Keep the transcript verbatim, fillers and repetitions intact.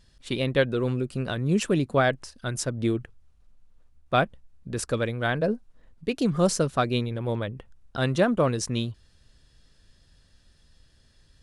She entered the room looking unusually quiet and subdued. But, discovering Randall, became herself again in a moment and jumped on his knee.